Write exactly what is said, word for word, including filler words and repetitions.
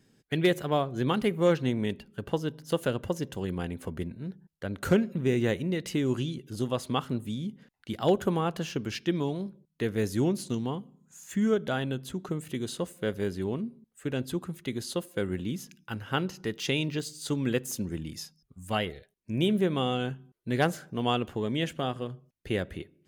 Wenn wir jetzt aber Semantic Versioning mit Reposit- Software Repository Mining verbinden, dann könnten wir ja in der Theorie sowas machen wie die automatische Bestimmung der Versionsnummer für deine zukünftige Softwareversion, für dein zukünftiges Software-Release anhand der Changes zum letzten Release. Weil, nehmen wir mal eine ganz normale Programmiersprache, P H P.